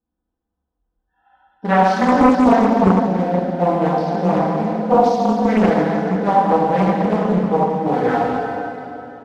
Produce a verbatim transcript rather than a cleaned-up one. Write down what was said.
Tras una experiencia con la ciudad, imposible la vida por dentro y por fuera.